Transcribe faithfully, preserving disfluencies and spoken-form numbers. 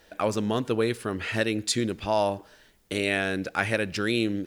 I was a month away from heading to Nepal, and I had a dream